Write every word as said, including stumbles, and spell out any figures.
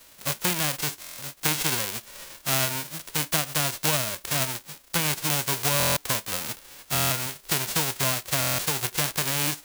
I think that just visually, um, it, that does work. Um, I think it's more of a world problem um, than sort of like uh, sort of a Japanese